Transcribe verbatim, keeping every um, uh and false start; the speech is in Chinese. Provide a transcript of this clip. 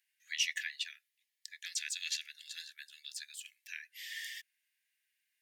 回去看一下刚才这二十分钟、三十分钟的这个状态。